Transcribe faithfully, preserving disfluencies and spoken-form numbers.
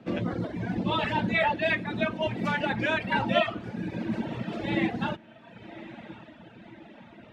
Cadê, cadê? Cadê o povo de Vargem Grande? Cadê?